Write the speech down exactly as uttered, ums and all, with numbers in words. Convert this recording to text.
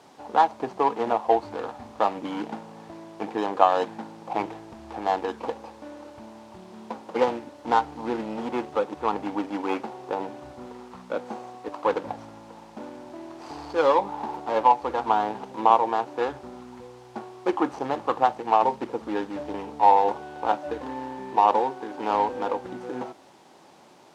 Last pistol in a holster from the Imperium Guard Tank Commander Kit. Again, not really needed, but if you want to be WYSIWYG, then that's it's for the best. So, I've also got my Model Master liquid cement for plastic models, because we are using all plastic models. There's no metal pieces.